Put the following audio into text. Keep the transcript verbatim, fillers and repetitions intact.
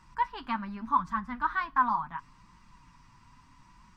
ก็ที่แกมายืมของฉันฉันก็ให้ตลอดอะ